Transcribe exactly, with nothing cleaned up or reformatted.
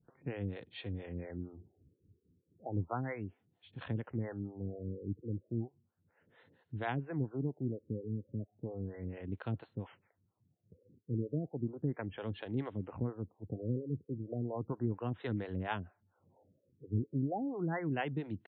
שהלוואי שחלק מהם יתמלכו, ואז זה מוביל אותי לקראת הסוף. אני יודע שביליתי איתם שלוש שנים, אבל בכל זאת, אתה רואה לנו שגילה לאוטוביוגרפיה מלאה. ואולי, אולי, אולי במקרה,